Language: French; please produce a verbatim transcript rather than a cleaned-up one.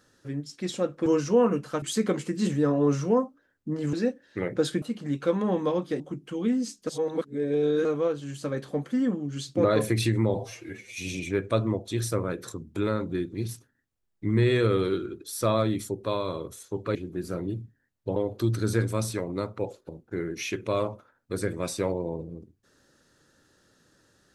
J'avais une petite question à te poser. En juin, le trafic, tu sais, comme je t'ai dit, je viens en juin, niveau zé, Ouais. parce que tu sais qu'il est comment au Maroc, il y a beaucoup de touristes, euh, ça va, ça va être rempli ou je sais pas Bah, encore. effectivement, je, je je vais pas te mentir, ça va être blindé de touristes. Mais euh, ça, il faut pas, faut pas j'ai des amis. Bon, toute réservation, n'importe. Donc, euh, je sais pas, réservation